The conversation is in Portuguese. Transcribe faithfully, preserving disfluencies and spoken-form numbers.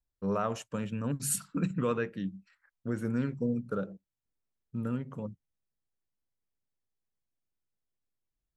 Lá os pães não são igual daqui. Você não encontra, não encontra.